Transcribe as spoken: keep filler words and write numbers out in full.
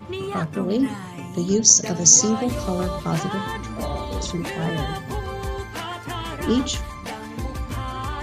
I believe the use of a single color positive control is required. Each